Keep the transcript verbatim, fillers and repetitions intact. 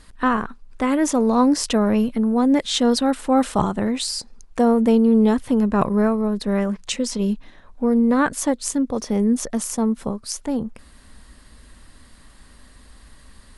Ah, that is a long story and one that shows our forefathers, though they knew nothing about railroads or electricity, were not such simpletons as some folks think.